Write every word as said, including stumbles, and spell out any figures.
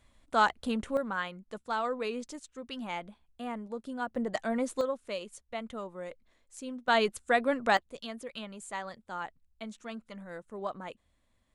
thought came to her mind, the flower raised its drooping head, and, looking up into the earnest little face bent over it, seemed by its fragrant breath to answer Annie's silent thought, and strengthen her for what might.